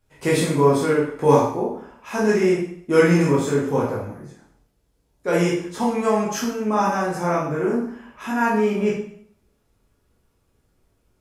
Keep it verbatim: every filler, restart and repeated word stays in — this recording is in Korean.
계신 것을 보았고 하늘이 열리는 것을 보았단 말이죠. 그러니까 이 성령 충만한 사람들은 하나님이